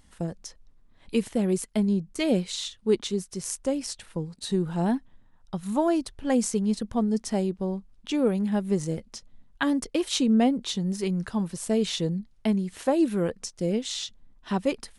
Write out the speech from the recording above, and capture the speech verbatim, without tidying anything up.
comfort. If there is any dish which is distasteful to her, avoid placing it upon the table during her visit, and if she mentions in conversation any favourite dish, have it